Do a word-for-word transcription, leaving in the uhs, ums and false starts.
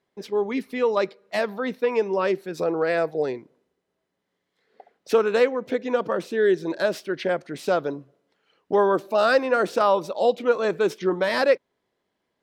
where we feel like everything in life is unraveling. So today we're picking up our series in Esther chapter seven, where we're finding ourselves ultimately at this dramatic